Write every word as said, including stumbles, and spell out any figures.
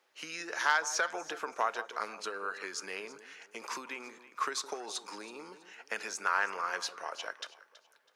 He has several different projects under his name, including Chris Cole's Gleam and his Nine Lives project.